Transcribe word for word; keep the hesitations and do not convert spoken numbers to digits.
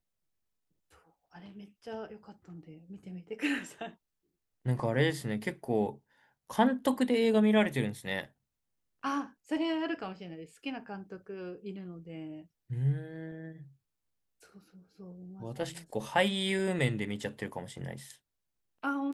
あれめっちゃ良かったんで、見てみてください。なんかあれですね、結構、監督で映画見られてるんですね。あ、それあるかもしれないです。好きな監督いるので、うーん。そうそうそう、見ました、見私結構ました。俳優面で見ちゃってるかもしれないです。あ、